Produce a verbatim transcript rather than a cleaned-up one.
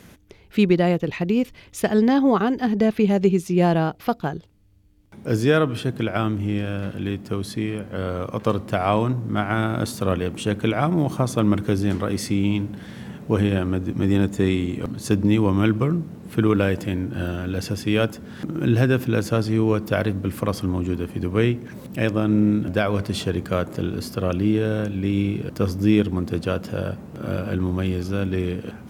في بداية الحديث سألناه عن أهداف هذه الزيارة فقال: الزيارة بشكل عام هي لتوسيع أطر التعاون مع أستراليا بشكل عام، وخاصة المركزين الرئيسيين وهي مدينتي سيدني وملبورن في الولايتين الأساسيات. الهدف الأساسي هو التعريف بالفرص الموجودة في دبي، أيضا دعوة الشركات الأسترالية لتصدير منتجاتها المميزة